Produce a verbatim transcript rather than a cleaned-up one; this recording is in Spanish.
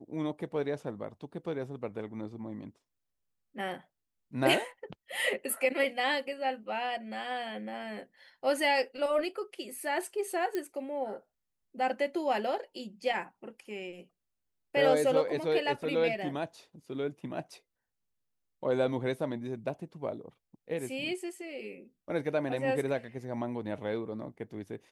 uno que podría salvar. ¿Tú qué podrías salvar de alguno de esos movimientos? Nada. ¿Nada? Es que no hay nada que salvar, nada, nada. O sea, lo único quizás, quizás es como darte tu valor y ya, porque, Pero pero eso, solo como eso, que la eso es lo del primera. timache, eso es lo del timache. O las mujeres también dicen, date tu valor, eres. mu-". Sí, sí, sí. Bueno, es que también O hay sea, es mujeres que acá que se llaman mangonear re duro, ¿no? Que tú dices,